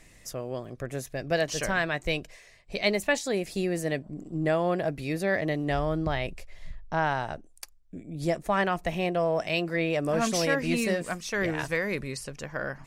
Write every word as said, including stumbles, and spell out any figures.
So a willing participant. But at the sure. time, I think, he, and especially if he was in a known abuser and a known, like, uh, yeah, flying off the handle, angry, emotionally I'm sure abusive. He, I'm sure yeah. he was very abusive to her.